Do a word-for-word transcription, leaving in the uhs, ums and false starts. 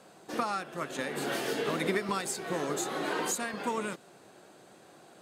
Inspired project. I want to give it my support. It's so important.